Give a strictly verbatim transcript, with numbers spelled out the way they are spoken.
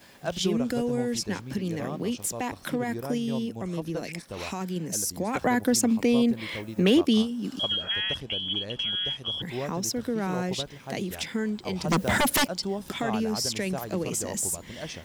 gym goers not putting their weights back correctly, or maybe like hogging the squat rack or something. Maybe you your house or garage that you've turned into the perfect cardio strength oasis.